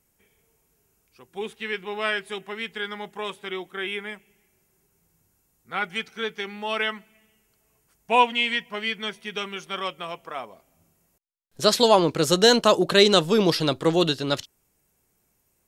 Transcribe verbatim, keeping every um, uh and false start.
що пуски відбуваються у повітряному просторі України над відкритим морем в повній відповідності до міжнародного права. За словами президента, Україна вимушена проводити навчання